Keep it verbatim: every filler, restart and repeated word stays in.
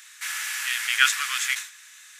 En mi caso lo conseguí.